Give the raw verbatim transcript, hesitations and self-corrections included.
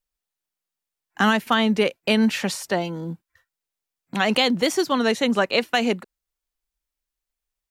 And I find it interesting. Again, this is one of those things, like if they had